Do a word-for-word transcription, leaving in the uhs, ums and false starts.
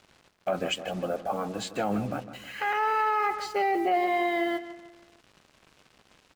Others stumble upon the stone by accident.